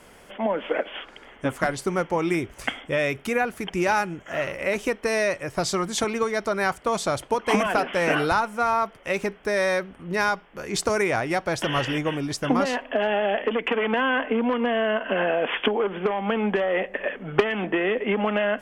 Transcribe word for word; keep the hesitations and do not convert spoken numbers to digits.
σας. Ευχαριστούμε πολύ. Ε, κύριε Αλφιτιάν, ε, έχετε, θα σας ρωτήσω λίγο για τον εαυτό σας. Πότε Μάλιστα. ήρθατε Ελλάδα, έχετε μια ιστορία. Για πέστε μας λίγο, μιλήστε Πούμε, μας. Ε, ειλικρινά ήμουνα ε, στο εβδομήντα πέντε, ήμουνα